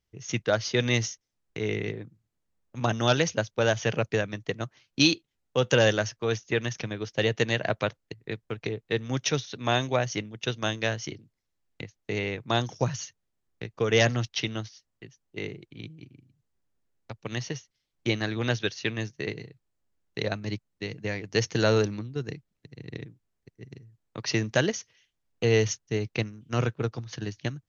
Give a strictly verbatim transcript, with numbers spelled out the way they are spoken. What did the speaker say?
situaciones eh, manuales las pueda hacer rápidamente, ¿no? Y otra de las cuestiones que me gustaría tener, aparte, eh, porque en muchos manhwas y en muchos mangas y en este, manhwas eh, coreanos, chinos este, y japoneses, y en algunas versiones de, de, Ameri- de, de- de este lado del mundo, de, de- de occidentales, este, que no recuerdo cómo se les llama,